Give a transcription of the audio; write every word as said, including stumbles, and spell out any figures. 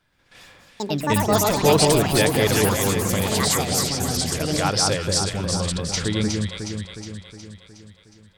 In close to a decade of working in financial services, I've got to say this is one of the most intriguing